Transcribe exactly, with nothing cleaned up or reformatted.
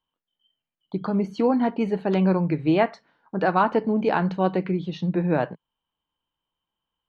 Die Kommission hat diese Verlängerung gewährt und erwartet nun die Antwort der griechischen Behörden.